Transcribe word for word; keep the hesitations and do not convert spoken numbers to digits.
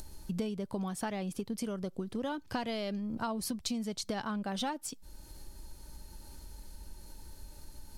idei de comasare a instituțiilor de cultură, care au sub cincizeci de angajați.